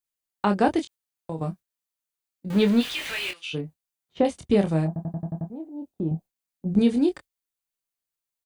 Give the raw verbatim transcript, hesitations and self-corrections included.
Агата Чехова. Дневники твоей лжи. Часть первая. Дневники. Дневник